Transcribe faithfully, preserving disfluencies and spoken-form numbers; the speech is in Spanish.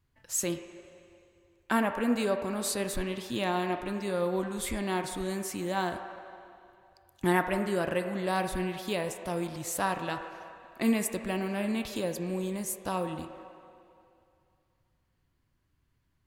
Sí. Han aprendido a conocer su energía, han aprendido a evolucionar su densidad, han aprendido a regular su energía, a estabilizarla. En este plano la energía es muy inestable.